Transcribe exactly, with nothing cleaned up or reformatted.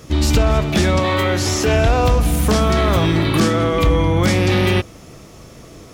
Stop yourself from growing.